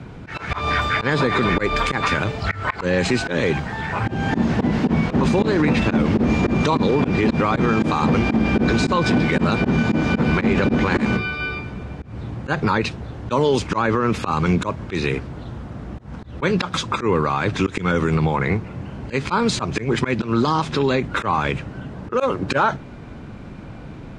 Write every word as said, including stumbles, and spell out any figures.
And as they couldn't wait to catch her, there she stayed. Before they reached home, Donald and his driver and fireman consulted together and made a plan. That night, Donald's driver and fireman got busy. When Duck's crew arrived to look him over in the morning, they found something which made them laugh till they cried. "Look, Duck,